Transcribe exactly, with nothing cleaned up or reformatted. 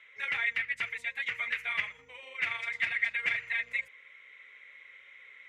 The right temperature to shelter you from the storm. Oh Lord, girl, I got the right tactics.